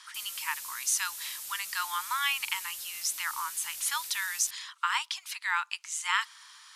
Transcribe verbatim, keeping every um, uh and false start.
cleaning category. So when I go online and I use their on-site filters, I can figure out exactly